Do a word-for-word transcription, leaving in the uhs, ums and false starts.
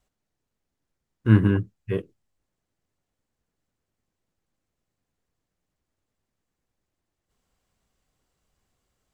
Mhm, sì.